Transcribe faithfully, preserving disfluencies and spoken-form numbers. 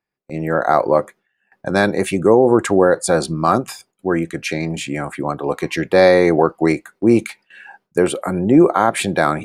in your Outlook. And then if you go over to where it says month, where you could change, you know, if you want to look at your day, work week, week, there's a new option down